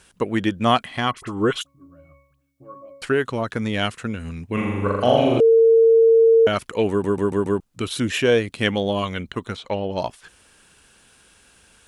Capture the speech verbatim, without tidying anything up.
but we did not have to risk three o'clock in the afternoon when we were almost aft over. The Suchet came along and took us all off.